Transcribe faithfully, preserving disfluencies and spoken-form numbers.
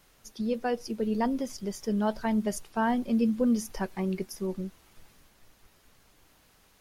ist jeweils über die Landesliste Nordrhein-Westfalen in den Bundestag eingezogen.